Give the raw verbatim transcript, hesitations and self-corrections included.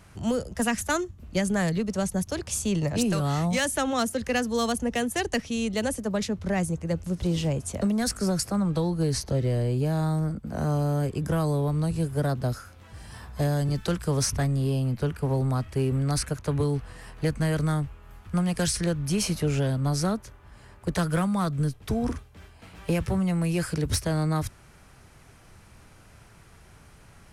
мы, Казахстан, я знаю, любит вас настолько сильно, и что я. я сама столько раз была у вас на концертах, и для нас это большой праздник, когда вы приезжаете. У меня с Казахстаном долгая история. Я э, играла во многих городах, э, не только в Астане, не только в Алматы. У нас как-то был лет, наверное, ну, мне кажется, лет десять уже назад, какой-то громадный тур. И я помню, мы ехали постоянно на авто.